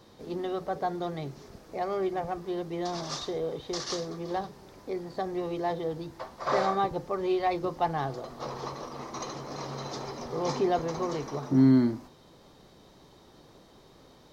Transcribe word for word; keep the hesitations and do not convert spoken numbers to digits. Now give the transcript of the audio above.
Il ne veut pas t'en donner. Et alors il a rempli le bilan chez, chez celui-là. Il est descendu au village et a dit, c'est normal que pour ir algo panado. Ce qu'il avait volé, quoi. Mm.